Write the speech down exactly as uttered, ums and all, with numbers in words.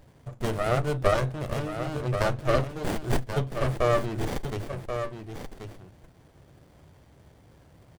Gerade Balkenenden und der Tausend ist kupferfarben gestrichen.